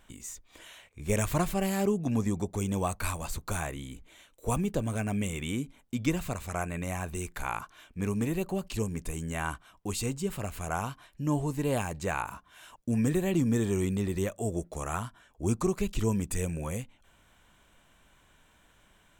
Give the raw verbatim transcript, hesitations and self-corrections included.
Gera barabara ya rungu muthiũngũko-inĩ wa Kahawa Sukari kwa mita magana merĩ, ingĩra barabara nene ya Thika mĩrũmĩrĩre kwa kilomita inya, ũcenjie barabara na ũhũthĩre ya nja. Umĩrĩra riumĩrĩro-inĩ rĩrĩa ũgũkora wĩkũrũke kilomita ĩmwe